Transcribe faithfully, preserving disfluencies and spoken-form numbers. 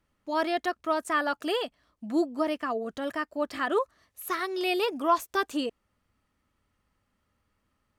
पर्यटक प्रचालकले बुक गरेका होटलका कोठाहरू साङ्लेले ग्रस्त थिए।